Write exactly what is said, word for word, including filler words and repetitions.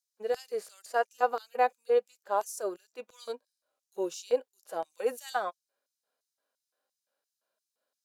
पंदरा रिसॉर्ट्सांतल्या वांगड्यांक मेळपी खास सवलती पळोवन खोशयेन उचांबळीत जालां हांव.